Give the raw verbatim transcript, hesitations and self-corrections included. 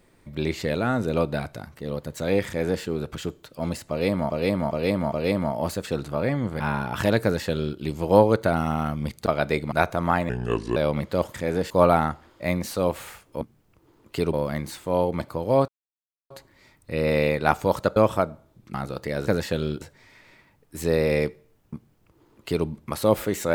בלי שאלה, זה לא דאטה. כאילו, אתה צריך איזשהו, זה פשוט או מספרים, או פרים, או פרים, או פרים, או אוסף של דברים, והחלק הזה של לברור את הפרדיגמה, דאטה מיינינג הזה, או מתוך איזה כל האינסוף, או כאילו, או אינספור מקורות, להפוך את הפתוח הזאת. אז כזה של, זה, כאילו, בסוף ישראל,